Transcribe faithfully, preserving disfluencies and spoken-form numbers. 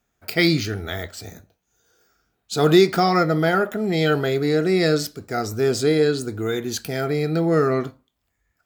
Cajun accent. So do you call it American? Yeah, maybe it is, because this is the greatest county in the world.